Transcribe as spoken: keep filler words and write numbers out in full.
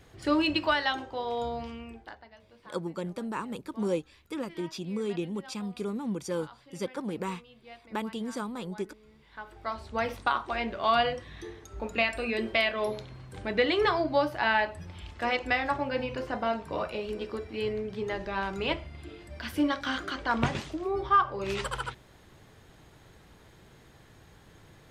So, hindi ko alam kung tatagal to sa... Ở vùng gần tâm bão mạnh cấp mười, tức là từ chín mươi đến một trăm ki lô mét một giờ, giật cấp mười ba. Bán kính gió mạnh từ... Half crosswise pa ako and all. Kompleto yun, pero madaling naubos at kahit meron akong ganito sa bag ko, eh hindi ko din ginagamit kasi nakakatamad kumuha, oy.